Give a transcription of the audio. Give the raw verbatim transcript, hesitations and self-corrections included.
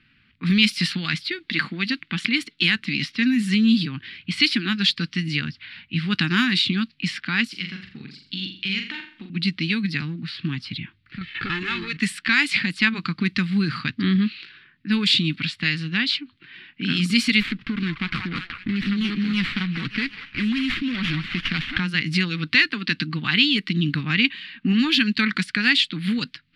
вместе с властью приходят последствия и ответственность за нее. И с этим надо что-то делать. И вот она начнет искать этот путь. И это побудит ее к диалогу с матерью. Как, как она вы? будет искать хотя бы какой-то выход. Угу. Это очень непростая задача. И да. здесь рецептурный подход не, не, не сработает. И мы не сможем сейчас сказать, делай вот это, вот это говори, это не говори. Мы можем только сказать, что вот,